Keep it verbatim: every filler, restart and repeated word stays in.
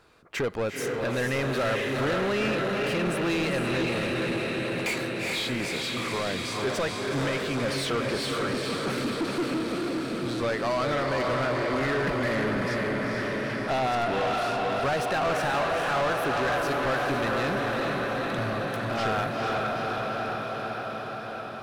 triplets, and their names are Brinley, Kinsley, and Rinley. Jesus Christ. It's like making a circus freak. It's like, oh, I'm going to make them have weird names. Uh, Bryce Dallas Howard for Jurassic Park Dominion. Uh,